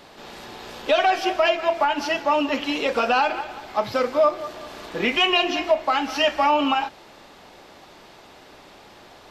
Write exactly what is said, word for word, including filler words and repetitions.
एउटा सिपाहीको पाँच सय पाउन्डदेखि एक हजार, अफसरको रिटेन्डेन्सीको पाँच सय पाउन्डमा